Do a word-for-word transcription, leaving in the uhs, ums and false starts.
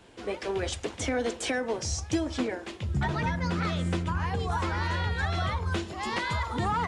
Make a wish, but Tara the Terrible is still here. I want to build ice. I want.